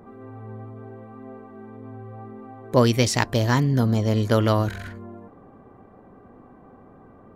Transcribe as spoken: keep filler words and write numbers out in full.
Voy desapegándome del dolor.